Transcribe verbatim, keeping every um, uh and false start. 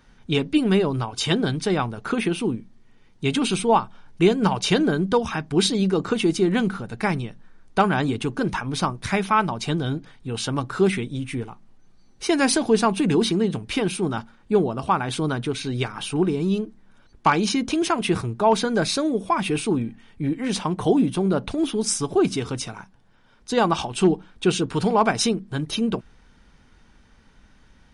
也并没有脑潜能这样的科学术语。也就是说啊，连脑潜能都还不是一个科学界认可的概念，当然也就更谈不上开发脑潜能有什么科学依据了。现在社会上最流行的一种骗术呢，用我的话来说呢，就是雅俗联姻，把一些听上去很高深的生物化学术语与日常口语中的通俗词汇结合起来。这样的好处就是普通老百姓能听懂。